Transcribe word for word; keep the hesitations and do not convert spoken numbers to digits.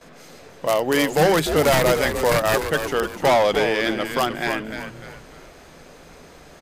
Well, we've always stood out, I think, for our picture quality in the front end.